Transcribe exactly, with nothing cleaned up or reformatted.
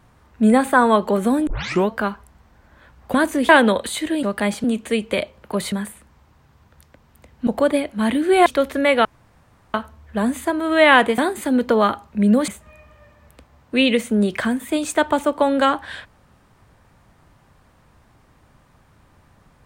皆さんはご存知でしょうか？まず、マルウェアの種類の紹介についてごします。ここで、マルウェア一つ目が、ランサムウェアです。ランサムとは、身のです。ウイルスに感染したパソコンが、